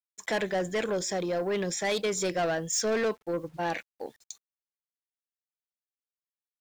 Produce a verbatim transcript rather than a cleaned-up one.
cargas de Rosario a Buenos Aires llegaban solo por barco.